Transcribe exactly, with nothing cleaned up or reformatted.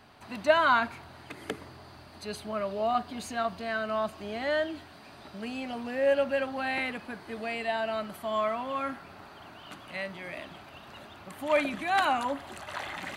The dock, just want to walk yourself down off the end, lean a little bit away to put the weight out on the far oar, and you're in. Before you go,